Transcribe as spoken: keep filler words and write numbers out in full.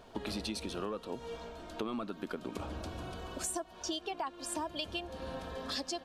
को किसी चीज की जरूरत हो तो मैं मदद भी कर दूंगा। सब ठीक है डॉक्टर साहब, लेकिन जब